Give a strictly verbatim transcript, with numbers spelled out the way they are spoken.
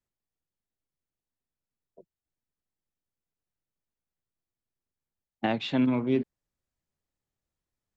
Action movie.